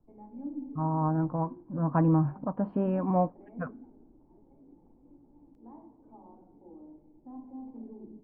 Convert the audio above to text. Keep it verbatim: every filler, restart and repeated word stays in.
ああ、なんかわ、わかります。私も、